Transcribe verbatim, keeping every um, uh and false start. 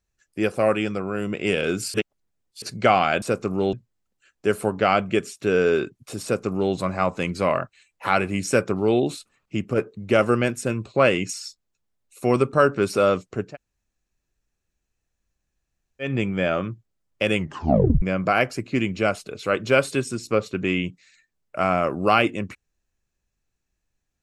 the authority in the room is. It's God set the rule. Therefore, God gets to, to set the rules on how things are. How did he set the rules? He put governments in place for the purpose of protecting them and encouraging them by executing justice, right? Justice is supposed to be uh, right and